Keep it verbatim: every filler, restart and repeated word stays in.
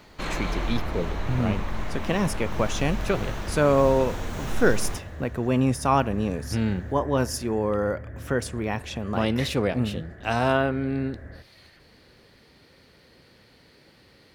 treated equally, mm. right? So can I ask you a question? Sure. Yeah. So first, like when you saw the news, mm. what was your first reaction like? My initial reaction? Mm. Um,